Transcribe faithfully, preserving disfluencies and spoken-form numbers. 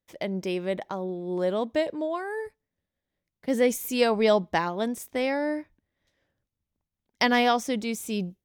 and David a little bit more because I see a real balance there. And I also do see